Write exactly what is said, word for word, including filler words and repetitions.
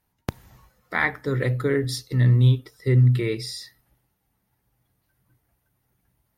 Pack the records in a neat thin case.